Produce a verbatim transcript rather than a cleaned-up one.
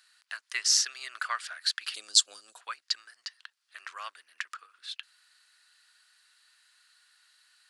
At this, Simeon Carfax became as one quite demented, and Robin interposed.